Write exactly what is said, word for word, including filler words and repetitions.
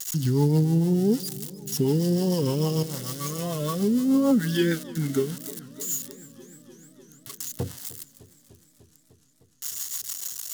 Yo sabiendo.